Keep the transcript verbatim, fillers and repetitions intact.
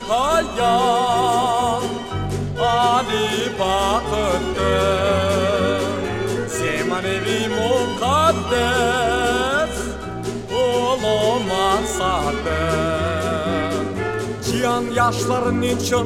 Hayal Ali baktı Semanevi mukaddes Olmaz sattı Cihan yaşların için